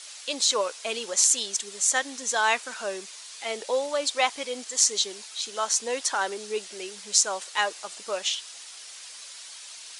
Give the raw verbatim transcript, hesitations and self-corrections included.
In short, Ellie was seized with a sudden desire for home, and always rapid in decision, she lost no time in wriggling herself out of the bush.